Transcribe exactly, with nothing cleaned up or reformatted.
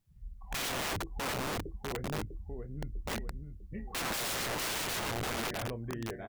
คุณคุณคุณคุณอารมณ์ดีอยู่นะ